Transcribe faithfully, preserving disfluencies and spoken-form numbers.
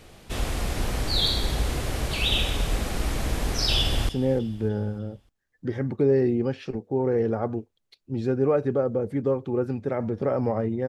سناب آه، بيحبوا كده يمشوا الكورة يلعبوا. مش زي دلوقتي بقى بقى في ضغط ولازم تلعب بطريقة معينة.